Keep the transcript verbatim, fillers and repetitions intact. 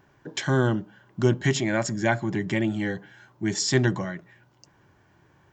term good pitching, and that's exactly what they're getting here with Syndergaard.